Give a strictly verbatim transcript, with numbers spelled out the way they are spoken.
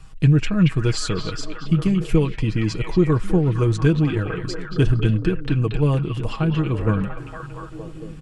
In return for this service, he gave Philoctetes a quiver full of those deadly arrows that had been dipped in the blood of the Hydra of Lerna.